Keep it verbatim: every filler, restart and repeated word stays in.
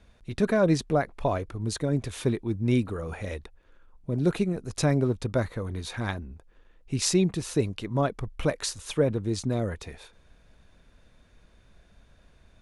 He took out his black pipe and was going to fill it with Negro head, when looking at the tangle of tobacco in his hand, he seemed to think it might perplex the thread of his narrative.